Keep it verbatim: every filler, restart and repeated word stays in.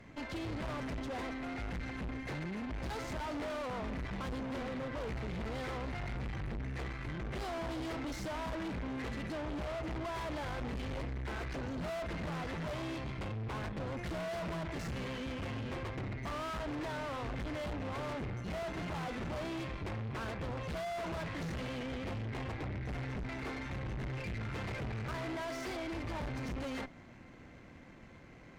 thinking on the track. Just how long are you gonna wait for him? Know you'll be sorry if you don't love me while I'm here. I can love you while you wait. I don't care what they say. Oh no, it ain't wrong. Love you while you wait. I don't care what they say. I'm not saying you got to sleep.